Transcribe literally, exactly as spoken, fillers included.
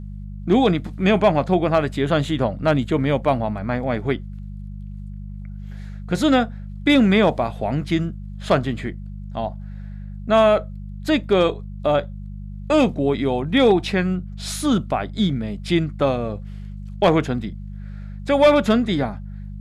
如果你没有办法透过它的结算系统，那你就没有办法买卖外汇。可是呢，并没有把黄金算进去。哦，那这个呃，俄国有六千四百亿美金的外汇存底，这外汇存底啊，